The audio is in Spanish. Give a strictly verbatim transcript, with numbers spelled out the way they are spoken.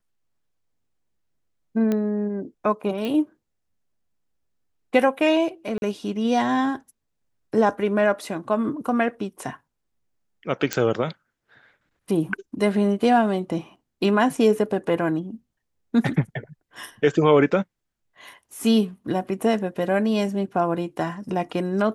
Mm, ok, creo que elegiría la primera opción, com- comer pizza. La pizza, ¿verdad? Sí, definitivamente. Y más si es de pepperoni. ¿Es tu favorita? Sí, la pizza de pepperoni es mi favorita, la que no